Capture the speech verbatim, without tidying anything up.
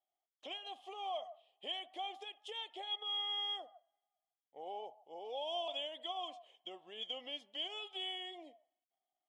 Clear the floor! Here comes the jackhammer! Oh, oh, there it goes! The rhythm is building!